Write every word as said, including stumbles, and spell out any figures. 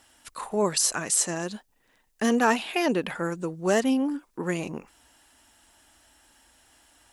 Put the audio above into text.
"Of course," I said, and I handed her the wedding ring.